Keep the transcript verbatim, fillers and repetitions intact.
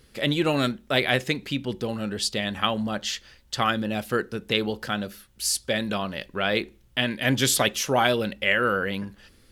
And you don't, like, I think people don't understand how much time and effort that they will kind of spend on it, right? And and just like trial and erroring